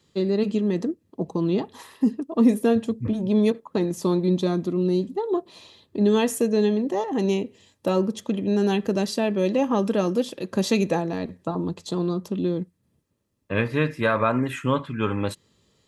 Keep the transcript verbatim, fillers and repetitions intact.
Şeylere girmedim, o konuya. O yüzden çok Hı hı. bilgim yok, hani, son güncel durumla ilgili ama üniversite döneminde, hani, dalgıç kulübünden arkadaşlar, böyle, haldır haldır, eee, Kaş'a giderlerdi dalmak için, onu hatırlıyorum. Evet, evet. Ya, ben de şunu hatırlıyorum mes